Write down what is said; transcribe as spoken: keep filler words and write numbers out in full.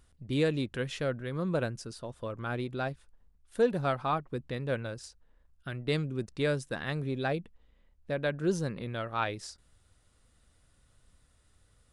dearly treasured remembrances of her married life, filled her heart with tenderness, and dimmed with tears the angry light that had risen in her eyes.